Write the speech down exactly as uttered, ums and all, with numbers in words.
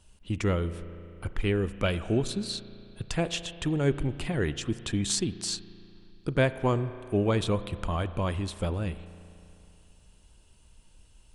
He drove a pair of bay horses attached to an open carriage with two seats, the back one always occupied by his valet.